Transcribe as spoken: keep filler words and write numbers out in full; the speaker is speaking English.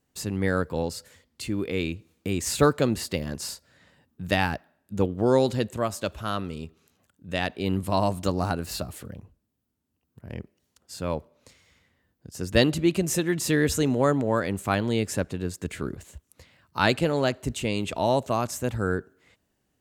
and miracles to a, a circumstance that the world had thrust upon me that involved a lot of suffering, right? So it says, then to be considered seriously more and more and finally accepted as the truth. I can elect to change all thoughts that hurt